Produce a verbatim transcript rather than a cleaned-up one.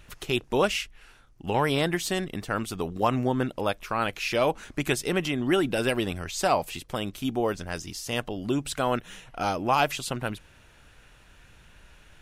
Kate Bush, Laurie Anderson in terms of the one-woman electronic show, because Imogen really does everything herself. She's playing keyboards and has these sample loops going. Uh, live, she'll sometimes